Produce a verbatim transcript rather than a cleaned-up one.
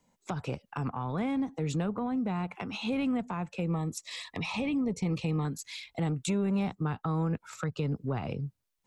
fuck it. I'm all in. There's no going back. I'm hitting the five K months. I'm hitting the ten K months, and I'm doing it my own freaking way.